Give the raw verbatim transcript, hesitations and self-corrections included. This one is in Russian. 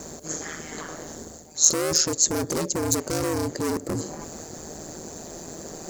Слушать, смотреть музыкальные клипы.